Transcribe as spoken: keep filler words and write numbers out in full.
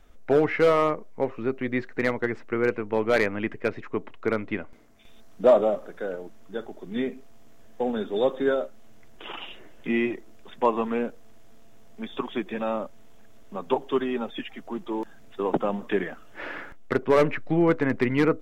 Полша, общо взето и да искате, няма как да се приберете в България, нали така, всичко е под карантина? Да, да, така е. От няколко дни пълна изолация и спазваме инструкциите на, на доктори и на всички, които са в тази материя. Предполагам, че клубовете не тренират